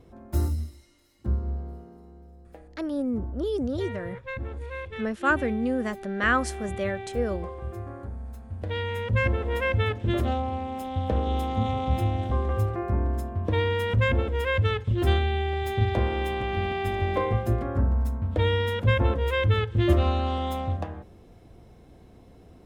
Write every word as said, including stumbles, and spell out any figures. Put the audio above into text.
I mean, me neither. My father knew that the mouse was there too.